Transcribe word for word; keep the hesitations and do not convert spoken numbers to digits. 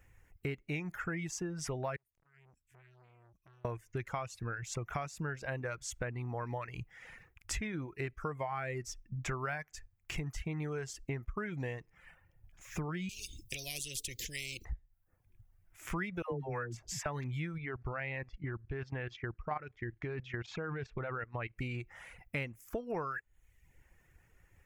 it increases the lifetime value of the customers. So customers end up spending more money. Two, it provides direct, continuous improvement. Three, it allows us to create free billboards selling you, your brand, your business, your product, your goods, your service, whatever it might be. And four,